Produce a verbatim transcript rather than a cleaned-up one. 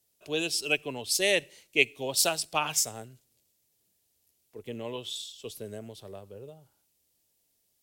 puedes reconocer que cosas pasan porque no los sostenemos a la verdad.